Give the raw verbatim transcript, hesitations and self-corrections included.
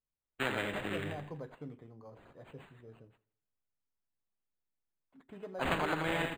मतलब मैं आपको बच के निकलूंगा उस ऐसे सिचुएशन। ठीक है मैं अच्छा मतलब मैं